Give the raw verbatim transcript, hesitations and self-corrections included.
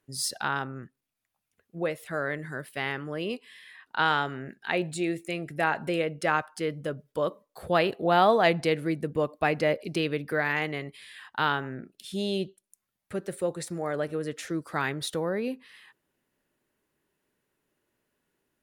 um, with her and her family. Um, I do think that they adapted the book quite well. I did read the book by D- David Grann, and um, he put the focus more like it was a true crime story.